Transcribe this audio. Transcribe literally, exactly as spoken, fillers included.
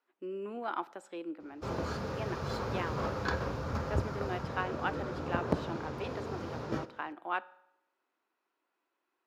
Nur auf das Reden gemünzt. Genau, ja. Das mit dem neutralen Ort hatte ich, glaube ich, schon erwähnt, dass man sich auf einem neutralen Ort